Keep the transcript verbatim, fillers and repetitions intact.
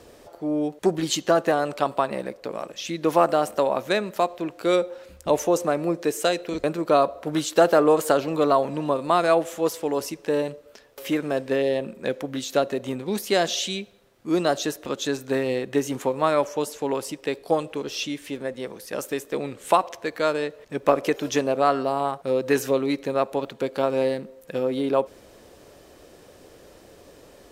cu publicitatea în campania electorală. Și dovada asta o avem, faptul că au fost mai multe site-uri, pentru ca publicitatea lor să ajungă la un număr mare, au fost folosite firme de publicitate din Rusia și în acest proces de dezinformare au fost folosite conturi și firme din Rusia. Asta este un fapt pe care Parchetul General l-a dezvăluit în raportul pe care ei l-au